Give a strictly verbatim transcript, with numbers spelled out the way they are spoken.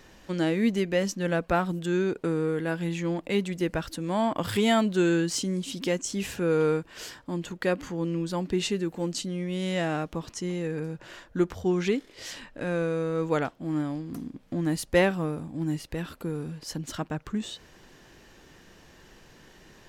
On a eu des baisses de la part de euh, la région et du département. Rien de significatif, euh, en tout cas pour nous empêcher de continuer à porter euh, le projet. Euh, voilà, on, a, on, on, espère, euh, on espère que ça ne sera pas plus.